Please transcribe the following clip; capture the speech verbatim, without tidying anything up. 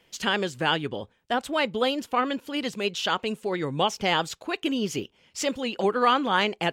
Time is valuable. That's why Blaine's Farm and Fleet has made shopping for your must-haves quick and easy. Simply order online at